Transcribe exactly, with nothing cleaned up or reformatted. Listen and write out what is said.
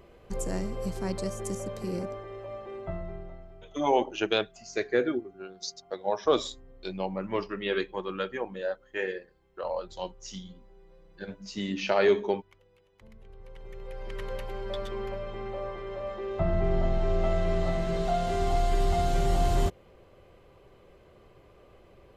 If I just disappeared. Oh, j'avais un petit sac à dos, c'était pas grand chose. Normalement, je le mets avec moi dans l'avion, mais après, genre, ils ont un petit, un petit chariot comme.